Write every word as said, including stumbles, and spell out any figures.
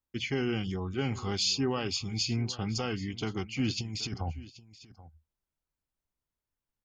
不确认有任何系外行星存在于这个巨星系统。